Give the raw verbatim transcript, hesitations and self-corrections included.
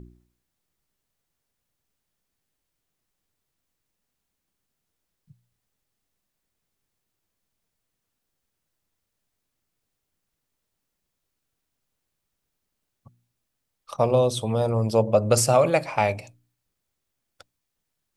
خلاص وماله، نظبط. بس هقول لك حاجة،